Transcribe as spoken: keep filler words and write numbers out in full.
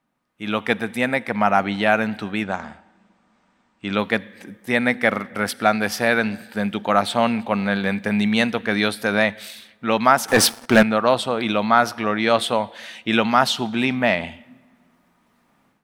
y lo que te tiene que maravillar en tu vida y lo que tiene que resplandecer en, en tu corazón con el entendimiento que Dios te dé, lo más esplendoroso y lo más glorioso y lo más sublime